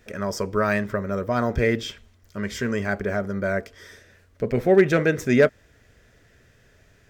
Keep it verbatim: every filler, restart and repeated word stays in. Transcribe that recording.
and also Brian from Another Vinyl Page. I'm extremely happy to have them back. But before we jump into the episode,